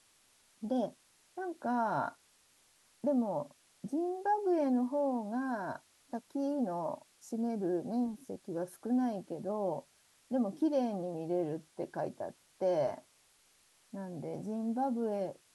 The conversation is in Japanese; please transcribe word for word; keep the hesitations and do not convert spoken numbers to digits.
で、なんか、でも、ジンバブエの方が滝の占める面積は少ないけど、でも綺麗に見れるって書いてあって、なんで、ジンバブエ